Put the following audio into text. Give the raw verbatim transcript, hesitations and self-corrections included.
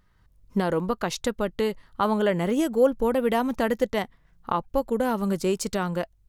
நான் ரொம்ப கஷ்டப்பட்டு அவங்கள நிறைய கோல் போட விடாம தடுத்துட்டேன், அப்ப கூட அவங்க ஜெயிச்சுட்டாங்க.